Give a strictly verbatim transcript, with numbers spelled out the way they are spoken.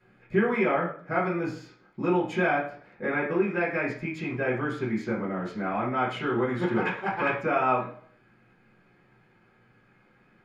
Here we are having this little chat, and I believe that guy's teaching diversity seminars now. I'm not sure what he's doing, but uh,